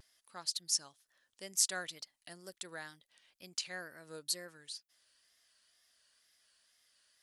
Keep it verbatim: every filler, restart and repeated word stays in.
crossed himself, then started and looked around in terror of observers.